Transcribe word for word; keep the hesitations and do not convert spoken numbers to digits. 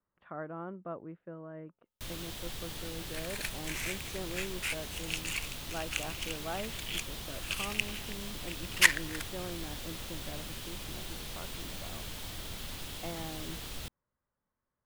hard on, but we feel like it makes us look really good, and instantly we start getting like after like, people start commenting, and instantly you're feeling that instant gratification that we were talking about. And